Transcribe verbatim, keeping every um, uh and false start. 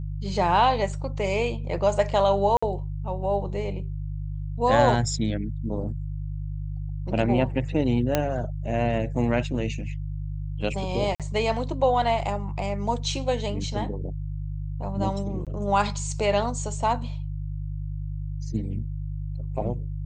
Já, já escutei. Eu gosto daquela wow, a wow dele. Ah, Wow, sim, é muito boa. muito Para mim, a boa. preferida é Congratulations. Já É, escutou? essa daí é muito boa, né? É, é- motiva a gente, Muito né? boa. Pra dar um, Motiva. um ar de esperança, sabe? Sim. Total.